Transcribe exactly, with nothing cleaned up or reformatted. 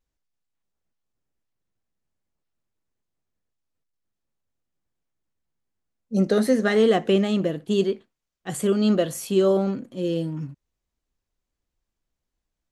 Entonces vale la pena invertir, hacer una inversión en,